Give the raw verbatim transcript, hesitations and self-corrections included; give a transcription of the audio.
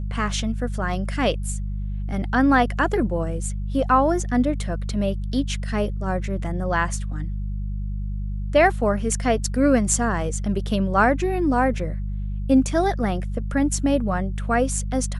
passion for flying kites, and unlike other boys, he always undertook to make each kite larger than the last one. Therefore, his kites grew in size and became larger and larger, until at length the prince made one twice as tall